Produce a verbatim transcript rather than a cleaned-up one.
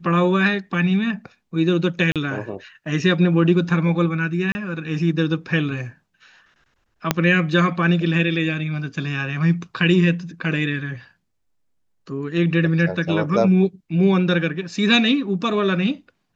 पड़ा हुआ है पानी में, वो इधर उधर टहल रहा हाँ हाँ। है, ऐसे अपने बॉडी को थर्माकोल बना दिया है और ऐसे इधर उधर फैल रहे हैं अपने आप, जहां पानी की लहरें ले जा रही हैं मतलब चले जा रहे हैं, वहीं खड़ी है तो खड़े ही रह रहे हैं। तो एक डेढ़ अच्छा मिनट तक अच्छा, लगभग मतलब मुंह मुंह अंदर करके, सीधा नहीं, ऊपर वाला नहीं,